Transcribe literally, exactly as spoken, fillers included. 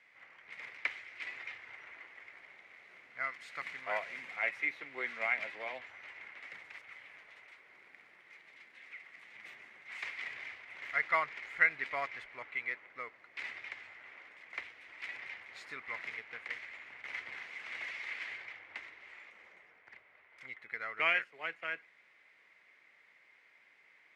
No, I'm stopping my... Oh, I see some wind right as well. I can't, friendly part is blocking it, look. Still blocking it, I think. Need to get out of here. Guys, white side.